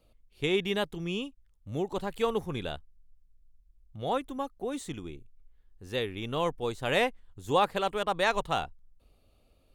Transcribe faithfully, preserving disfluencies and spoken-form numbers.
সেইদিনা তুমি মোৰ কথা কিয় নুশুনিলা? মই তোমাক কৈছিলোৱেই যে ঋণৰ পইচাৰে জুৱা খেলাটো এটা বেয়া কথা।